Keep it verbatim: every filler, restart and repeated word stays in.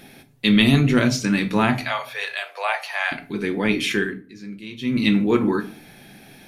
A man dressed in a black outfit and black hat with a white shirt is engaging in woodworking.